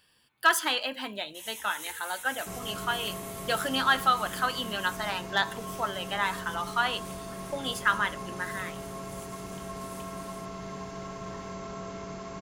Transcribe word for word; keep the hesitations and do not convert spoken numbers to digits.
ก็ใช้ไอ้แผ่นใหญ่นี้ไปก่อนเนี่ยค่ะแล้วก็เดี๋ยวพรุ่งนี้ค่อยเดี๋ยวคืนนี้ออย forward เข้าอีเมลนักแสดงและทุกคนเลยก็ได้ค่ะแล้วค่อยพรุ่งนี้เช้ามาเดี๋ยวพิมพ์มาให้